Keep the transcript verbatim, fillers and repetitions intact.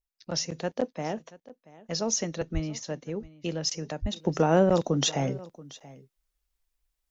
La ciutat de Perth és el centre administratiu i la ciutat més poblada del consell.